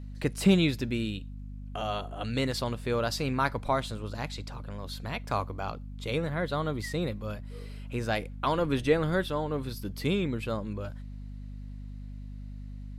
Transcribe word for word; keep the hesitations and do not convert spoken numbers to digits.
continues to be uh, a menace on the field. I seen Michael Parsons was actually talking a little smack talk about Jalen Hurts. I don't know if you've seen it, but he's like, I don't know if it's Jalen Hurts, I don't know if it's the team or something, but